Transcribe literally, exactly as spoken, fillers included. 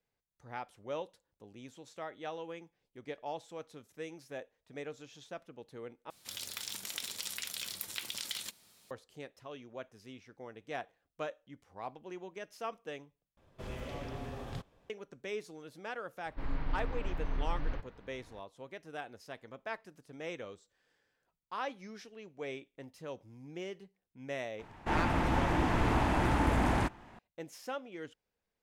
perhaps wilt, the leaves will start yellowing. You'll get all sorts of things that tomatoes are susceptible to. And of course, can't tell you what disease you're going to get, but you probably will get something. With the basil, and as a matter of fact, I wait even longer to put the basil out, so I'll get to that in a second. But back to the tomatoes, I usually wait until mid-May, and some years